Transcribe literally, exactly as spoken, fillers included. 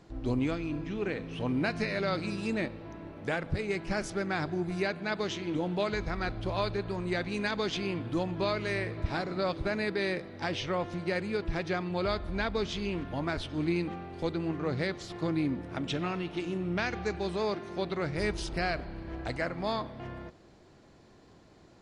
دنیا اینجوره، سنت الهی اینه. در پی کسب محبوبیت نباشیم، دنبال تمتعات دنیوی نباشیم، دنبال پرداختن به اشرافیگری و تجملات نباشیم. ما مسئولین خودمون رو حفظ کنیم همچنانی که این مرد بزرگ خود رو حفظ کرد. اگر ما